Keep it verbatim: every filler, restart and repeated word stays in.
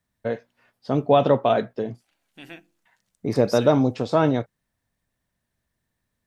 Son cuatro partes uh-huh. y se tardan sí. muchos años.